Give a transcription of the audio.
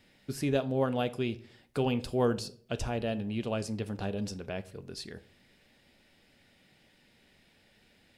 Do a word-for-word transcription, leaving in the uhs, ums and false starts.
We'll see that more and likely going towards a tight end and utilizing different tight ends in the backfield this year.